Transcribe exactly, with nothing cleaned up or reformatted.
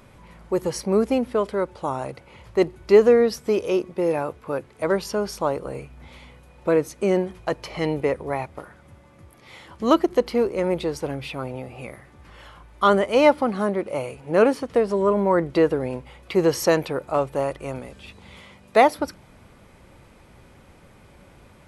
With a smoothing filter applied that dithers the eight bit output ever so slightly, but it's in a ten bit wrapper. Look at the two images that I'm showing you here. On the A F one hundred A, notice that there's a little more dithering to the center of that image. That's what's